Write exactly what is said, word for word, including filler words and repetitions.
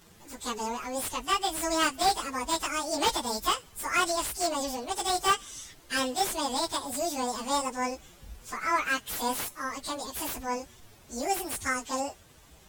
vocabulary and we scrap that data. So we have data about data, that is metadata. So R D F schema is usually metadata, and this metadata is usually available for our access, or it can be accessible using Sparkle